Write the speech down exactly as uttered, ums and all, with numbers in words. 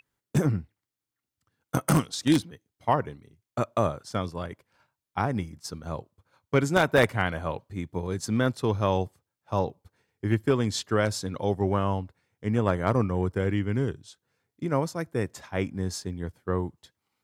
excuse me, pardon me. Uh, uh, sounds like I need some help, but it's not that kind of help, people. It's mental health help. If you're feeling stressed and overwhelmed and you're like, I don't know what that even is. You know, it's like that tightness in your throat.